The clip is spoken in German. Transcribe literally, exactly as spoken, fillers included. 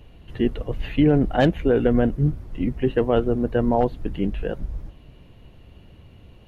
Besteht aus vielen Einzelelementen, die üblicherweise mit der Maus bedient werden.